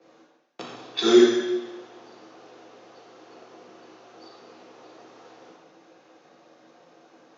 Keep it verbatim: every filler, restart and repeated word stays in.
two,